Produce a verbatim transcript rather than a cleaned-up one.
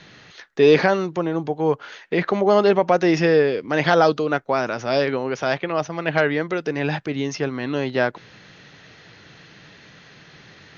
Te dejan poner un poco, es como cuando el papá te dice, maneja el auto una cuadra, ¿sabes? Como que sabes que no vas a manejar bien, pero tenés la experiencia al menos y ya